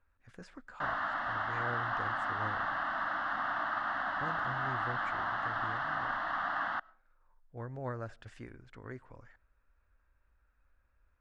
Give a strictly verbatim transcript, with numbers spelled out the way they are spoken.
If this were caused by rare and dense alone, one only virtue would there be in all, or more or less diffused, or equally.